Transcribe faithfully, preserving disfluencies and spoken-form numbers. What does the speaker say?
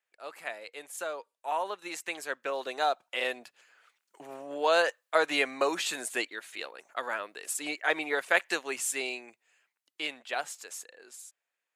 Okay, and so all of these things are building up, and what are the emotions that you're feeling around this? I mean, you're effectively seeing injustices.